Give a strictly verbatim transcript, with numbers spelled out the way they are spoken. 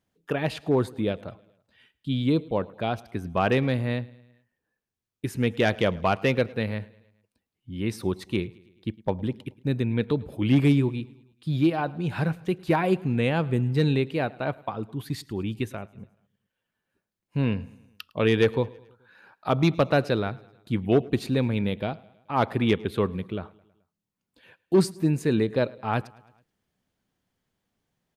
Crash course दिया था कि ये पॉडकास्ट किस बारे में है, इसमें क्या-क्या बातें करते हैं। ये सोच के कि पब्लिक इतने दिन में तो भूल ही गई होगी कि ये आदमी हर हफ्ते क्या एक नया व्यंजन लेके आता है फालतू सी स्टोरी के साथ में। हम्म और ये देखो, अभी पता चला कि वो पिछले महीने का आखिरी एपिसोड निकला। उस दिन से लेकर आज